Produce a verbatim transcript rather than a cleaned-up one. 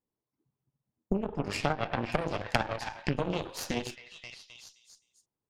Una porxada tan presentada dóna l'accés